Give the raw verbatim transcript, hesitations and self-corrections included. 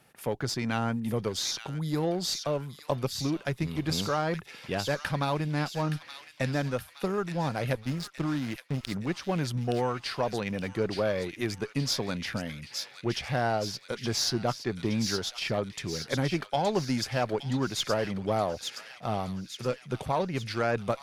focusing on, you know, those squeals of, of the flute, I think mm-hmm. you described, yeah. that come out in that one. And then the third one, I had these three thinking, which one is more troubling in a good way, is the Insulin Train, which has this seductive, dangerous chug to it. And I think all of these have what you were describing well, um, the, the quality of dread, but